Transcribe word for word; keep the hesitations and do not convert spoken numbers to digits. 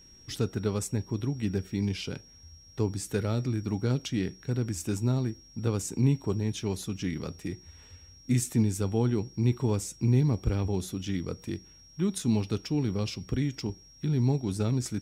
Puštate da vas neko drugi definiše. To biste radili drugačije kada biste znali da vas niko neće osuđivati. Istini za volju, niko vas nema pravo osuđivati. Ljudi su možda čuli vašu priču ili mogu zamisliti